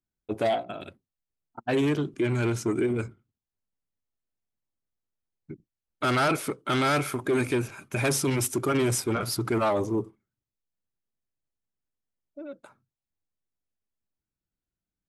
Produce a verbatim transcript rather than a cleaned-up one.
بتاع عيل، يا نهار اسود ايه ده. انا عارف انا عارفه كده كده، تحسه مستقنيس في نفسه كده على طول.